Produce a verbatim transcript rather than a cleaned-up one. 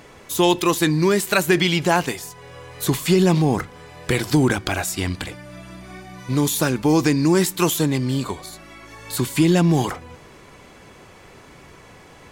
nosotros en nuestras debilidades. Su fiel amor perdura para siempre. Nos salvó de nuestros enemigos. Su fiel amor